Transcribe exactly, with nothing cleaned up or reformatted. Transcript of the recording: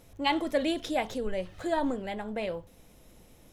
งั้นกูจะรีบเคลียร์คิวเลยเพื่อมึงและน้องเบล